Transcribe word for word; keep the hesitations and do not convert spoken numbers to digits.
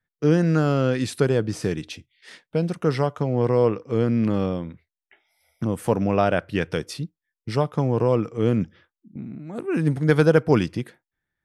în uh, istoria bisericii. Pentru că joacă un rol în uh, formularea pietății, joacă un rol în, din punct de vedere politic,